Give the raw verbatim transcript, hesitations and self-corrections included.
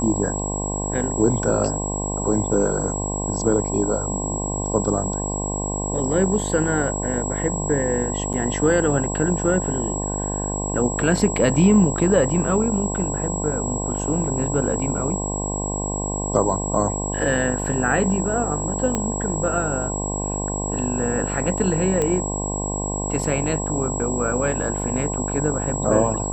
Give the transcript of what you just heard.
كتير يعني. حلو. وانت وانت بالنسبة لك ايه بقى مفضل عندك؟ والله بص انا آه، بحب آه، ش- يعني شويه لو هنتكلم شويه في ال... لو كلاسيك قديم وكده قديم قوي ممكن بحب ام كلثوم بالنسبه للقديم قوي. طبعا اه. آه، في العادي بقى عامه ممكن بقى ال- الحاجات اللي هي ايه تسعينات وب- واوائل الالفينات وكده بحب اه